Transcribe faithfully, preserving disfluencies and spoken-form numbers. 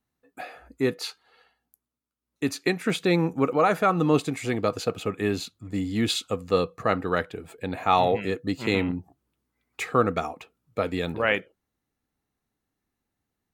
it's it's interesting. What what I found the most interesting about this episode is the use of the Prime Directive and how mm-hmm. it became mm-hmm. turnabout by the end. Right. Of it.